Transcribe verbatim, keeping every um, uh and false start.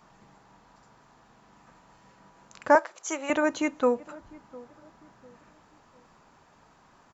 как активировать youtube